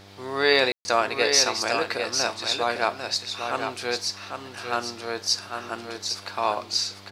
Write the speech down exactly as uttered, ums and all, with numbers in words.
Really starting to get really somewhere. Look at them, look, just load up hundreds, hundreds, hundreds, hundreds of carts.